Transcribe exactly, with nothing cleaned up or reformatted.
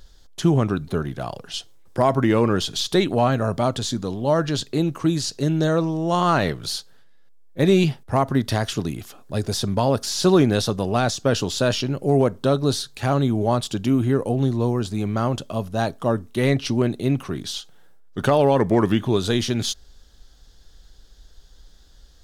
two hundred thirty dollars. Property owners statewide are about to see the largest increase in their lives. Any property tax relief, like the symbolic silliness of the last special session or what Douglas County wants to do here, only lowers the amount of that gargantuan increase. The Colorado Board of Equalization